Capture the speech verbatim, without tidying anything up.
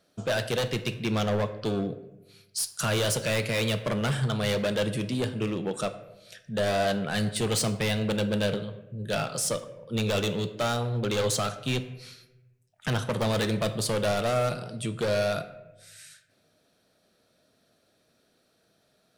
sampai akhirnya titik dimana waktu kaya sekaya-kayanya pernah namanya bandar judi ya dulu bokap, dan hancur sampai yang benar-benar nggak ninggalin utang. Beliau sakit, anak pertama dari empat bersaudara, juga